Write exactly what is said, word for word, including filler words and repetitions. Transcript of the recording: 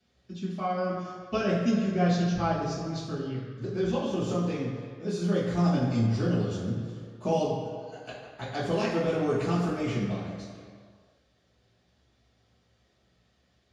that you followed, but I think you guys should try this at least for a year. There's also something, this is very common in journalism, called, I, I, for lack of a better word, confirmation bias.